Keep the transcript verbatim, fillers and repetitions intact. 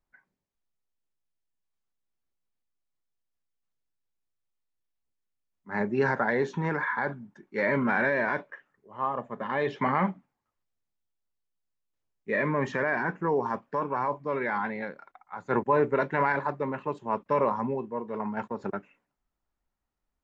ما هي دي هتعيشني لحد يا اما الاقي اكل وهعرف اتعايش معاه، يا اما مش هلاقي اكل وهضطر هفضل يعني هسرفايف بالاكل معايا لحد ما يخلص، وهضطر هموت برضه لما يخلص الاكل.